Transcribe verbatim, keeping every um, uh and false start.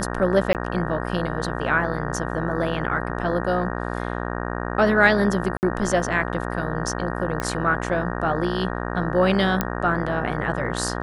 prolific in volcanoes of the islands of the Malayan archipelago. Other islands of the group possess active cones, including Sumatra, Bali, Amboina, Banda, and others.